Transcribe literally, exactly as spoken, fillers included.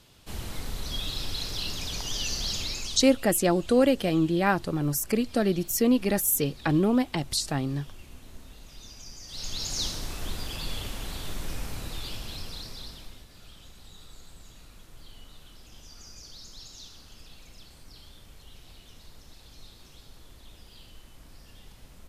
Cercasi autore che ha inviato manoscritto alle edizioni Grasset a nome Epstein.